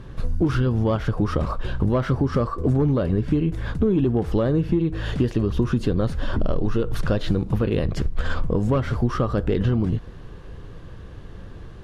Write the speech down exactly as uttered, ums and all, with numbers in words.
уже в ваших ушах. В ваших ушах в онлайн-эфире, ну или в офлайн-эфире, если вы слушаете нас а, уже в скачанном варианте. В ваших ушах, опять же, мы.